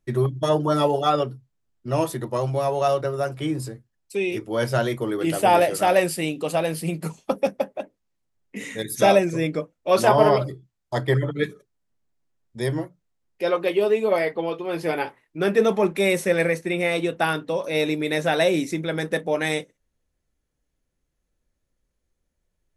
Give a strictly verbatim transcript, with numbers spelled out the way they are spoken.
Si tú pagas un buen abogado, no, si tú pagas un buen abogado te dan quince y Sí. puedes salir con Y libertad sale, condicional. salen cinco, salen cinco. Salen Exacto. cinco. O sea, pero No, lo- aquí, aquí no le- dime. que lo que yo digo es, como tú mencionas, no entiendo por qué se le restringe a ellos tanto eliminar esa ley y simplemente poner,